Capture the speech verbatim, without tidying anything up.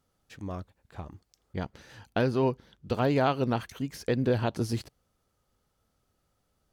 Mark kam. Ja, also drei Jahre nach Kriegsende hatte sich